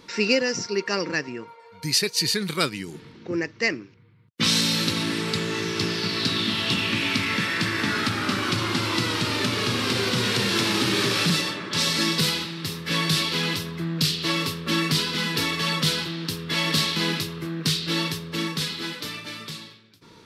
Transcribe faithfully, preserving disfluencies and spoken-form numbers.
Figueres Lical Ràdio. disset sis-cents Ràdio. Connectem.